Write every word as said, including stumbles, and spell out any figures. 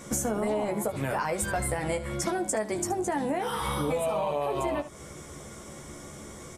네, 그래서 네. 그 아이스박스 안에 천 원짜리 천장을 해서 편지를